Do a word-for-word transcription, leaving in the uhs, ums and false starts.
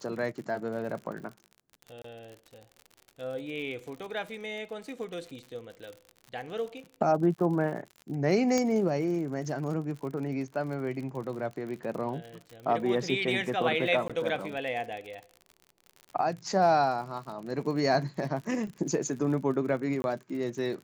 चल रहा है किताबें वगैरह पढ़ना। अच्छा, ये फोटोग्राफी में कौन सी फोटोज खींचते हो, मतलब जानवरों की? अभी तो मैं नहीं नहीं नहीं भाई, मैं जानवरों की फोटो नहीं खींचता, मैं वेडिंग फोटोग्राफी अभी कर रहा हूँ। अच्छा, मेरे को थ्री इडियट्स का वाइल्ड लाइफ फोटोग्राफी वाला याद आ गया। अच्छा हाँ हाँ, मेरे को भी याद है जैसे तुमने फोटोग्राफी की बात की, जैसे